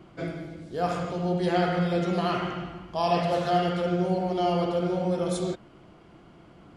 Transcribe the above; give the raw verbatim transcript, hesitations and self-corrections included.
يخطب بها كل جمعة. قالت: وكان تنورنا وتنور رسول